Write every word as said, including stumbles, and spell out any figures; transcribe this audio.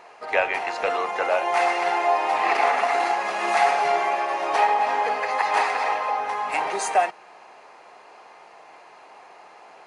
के आगे किसका जोर चला है? हिंदुस्तान